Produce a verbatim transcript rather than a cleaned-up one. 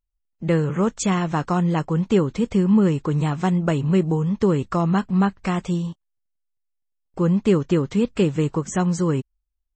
The Road, Cha và Con là cuốn tiểu thuyết thứ mười của nhà văn bảy mươi bốn tuổi Cormac McCarthy. Cuốn tiểu tiểu thuyết kể về cuộc rong ruổi